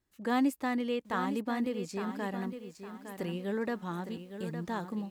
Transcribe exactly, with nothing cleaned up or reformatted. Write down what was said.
അഫ്ഗാനിസ്ഥാനിലെ താലിബാന്റെ വിജയം കാരണം സ്ത്രീകളുടെ ഭാവി എന്താകുമോ?